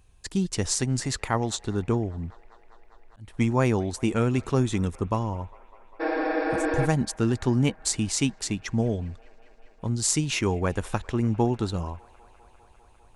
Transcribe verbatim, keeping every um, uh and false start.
Skeeter sings his carols to the dawn, and bewails the early closing of the bar, which prevents the little nips he seeks each morn on the seashore where the fatling boarders are.